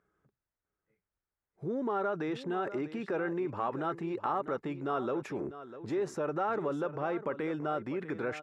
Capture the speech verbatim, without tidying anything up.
હું મારા દેશના એકીકરણની ભાવનાથી આ પ્રતિજ્ઞા લઉં છું, જે સરદાર વલ્લભભાઈ પટેલના દીર્ઘદ્રષ્ટિ